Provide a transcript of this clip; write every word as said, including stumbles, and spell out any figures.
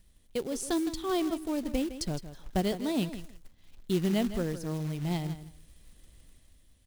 It was some time before the bait took, but at length, even emperors are only men.